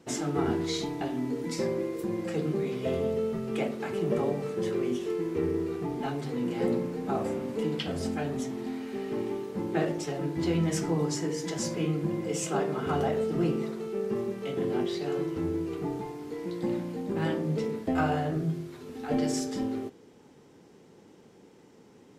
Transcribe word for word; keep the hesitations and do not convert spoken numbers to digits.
So much and couldn't really get back involved with London again, apart from a few close friends. But um, doing this course has just been, it's like my highlight of the week, in a nutshell. And um, I just